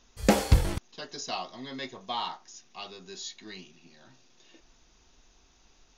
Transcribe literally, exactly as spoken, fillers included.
Check this out. I'm going to make a box out of this screen here.